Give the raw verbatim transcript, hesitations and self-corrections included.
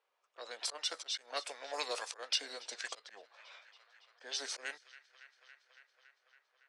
La d'instància t'ha assignat un número de referència identificatiu, que és diferent